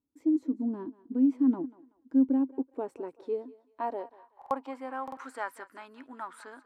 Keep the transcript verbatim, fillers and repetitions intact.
बांसिन सुबुङा बै सानाव गोब्राब उपवास लाखियो आरो हर गेजेराव फुजा जोबनायनि उनावसो